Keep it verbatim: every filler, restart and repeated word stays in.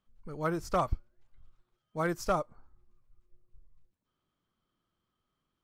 Wait, why did it stop? Why did it stop?